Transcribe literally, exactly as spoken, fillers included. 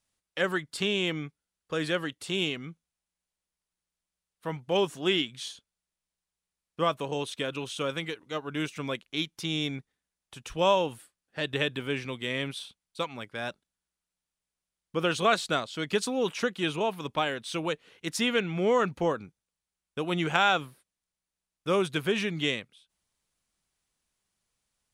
every team plays every team from both leagues throughout the whole schedule. So I think it got reduced from like eighteen to twelve head-to-head divisional games, something like that. But there's less now, so it gets a little tricky as well for the Pirates. So it's even more important that when you have those division games,